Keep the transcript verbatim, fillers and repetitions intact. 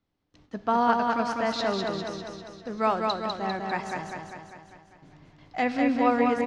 The bar across their shoulders, the rod of their oppressor. Every warrior's